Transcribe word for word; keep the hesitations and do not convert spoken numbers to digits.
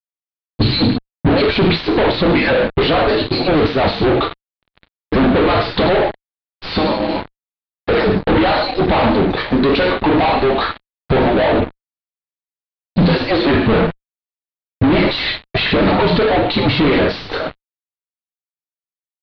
Nie przypisywał sobie żadnych innych zasług, ponad to, co pojawił Pan Bóg, do czego go Pan Bóg powołał. I to jest niezwykłe. Mieć świadomość tego, kim się jest.